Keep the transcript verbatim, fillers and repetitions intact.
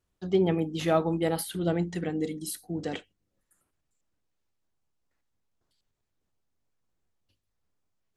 Sardegna mi diceva conviene assolutamente prendere gli scooter.